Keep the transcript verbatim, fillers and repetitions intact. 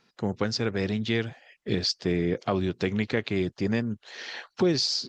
como pueden ser Behringer, este, Audio-Técnica, que tienen pues